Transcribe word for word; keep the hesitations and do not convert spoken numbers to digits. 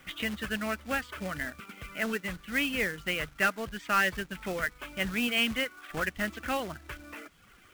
to the northwest corner. And within three years, they had doubled the size of the fort and renamed it Fort of Pensacola.